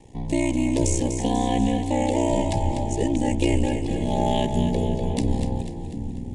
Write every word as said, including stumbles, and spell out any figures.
तेरी मुस्कान है जिंदगी लुटा दूं।